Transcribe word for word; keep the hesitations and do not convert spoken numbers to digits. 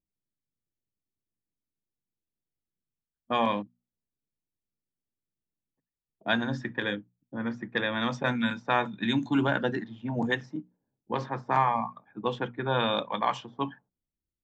آه. أنا نفس الكلام، أنا نفس الكلام. أنا مثلًا الساعة اليوم كلّه بقى بادئ ريجيم وhealthy واصحى الساعة حداشر كده والّا عشرة الصبح